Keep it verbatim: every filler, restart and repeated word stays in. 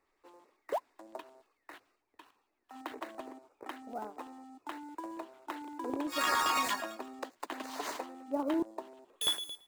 Wow. Yahoo!